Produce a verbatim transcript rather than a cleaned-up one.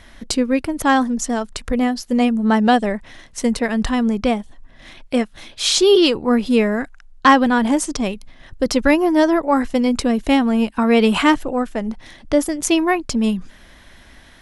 to reconcile himself to pronounce the name of my mother since her untimely death. If she were here, I would not hesitate, but to bring another orphan into a family already half orphaned doesn't seem right to me.